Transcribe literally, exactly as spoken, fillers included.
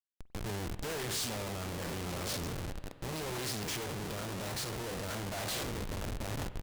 a very small amount of emails. One more reason to show up at the Diamondbacks, over at Diamondbacks,